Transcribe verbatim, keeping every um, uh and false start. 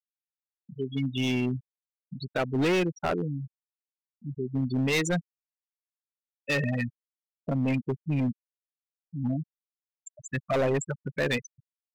joguinho de, de tabuleiro, sabe? Um joguinho de mesa. É, também curto muito. Né? Você fala aí essa preferência.